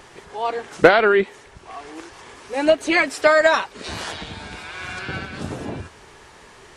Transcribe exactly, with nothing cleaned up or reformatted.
Water. Battery. Then let's hear it start up.